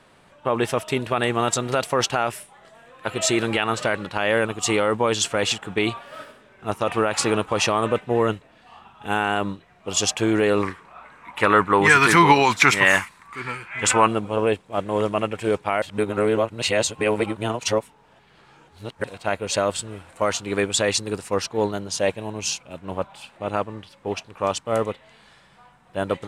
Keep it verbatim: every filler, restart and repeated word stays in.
probably fifteen, twenty minutes into that first half, I could see Dungannon starting to tire, and I could see our boys as fresh as could be. And I thought we were actually going to push on a bit more, and um, but it's just two real killer blows. Yeah, the two goals, goals just yeah, just one them probably I don't know a minute or two apart, looking a real lot in the chest. Be able to get off rough, attack ourselves, and forced them to give away possession to get the first goal, and then the second one was I don't know what what happened, post and crossbar, but they end up